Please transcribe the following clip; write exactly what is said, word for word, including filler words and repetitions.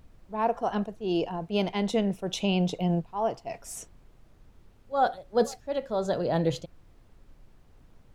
radical empathy uh, be an engine for change in politics? Well, what's critical is that we understand